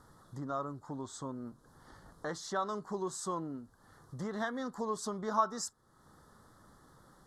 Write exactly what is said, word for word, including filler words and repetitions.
dinarın kulusun, eşyanın kulusun, dirhemin kulusun. Bir hadis